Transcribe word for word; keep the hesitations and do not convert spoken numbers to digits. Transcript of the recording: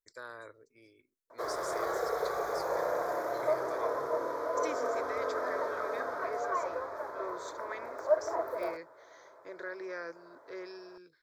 Y no sé si has escuchado eso. Sí, sí, sí, de hecho acá en Colombia es así. Los jóvenes, pues, eh, en realidad el